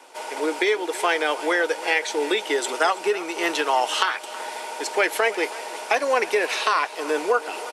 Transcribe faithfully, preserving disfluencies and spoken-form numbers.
And we'll be able to find out where the actual leak is without getting the engine all hot. Because quite frankly, I don't want to get it hot and then work on it.